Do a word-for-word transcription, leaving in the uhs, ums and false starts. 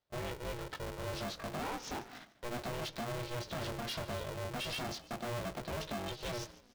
жесткая баланса, потому что у них есть тоже большой, большой шанс по поводу, потому что у них есть